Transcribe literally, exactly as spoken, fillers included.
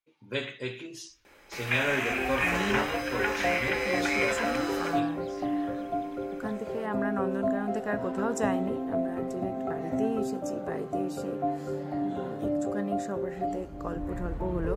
VecX señala el vector formado por los elementos. ওখান থেকে আমরা নন্দনকানন থেকে আর কোথাও যাইনি, আমরা ডিরেক্ট বাড়িতেই এসেছি। বাড়িতে এসে একটুখানি সবার সাথে গল্প টল্প হলো।